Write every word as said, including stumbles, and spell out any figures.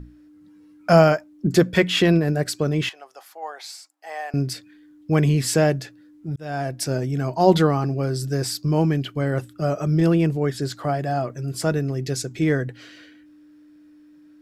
uh, depiction and explanation of the Force. And when he said that, uh, you know, Alderaan was this moment where a, a million voices cried out and suddenly disappeared,